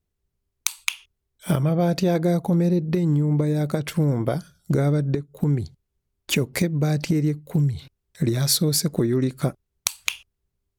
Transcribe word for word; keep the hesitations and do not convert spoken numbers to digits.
Amabaati agaakomeredde ennyumba ya Katumba gaabadde kkumi, kyokka ebbaati ery'ekkumi lyasoose kuyulika.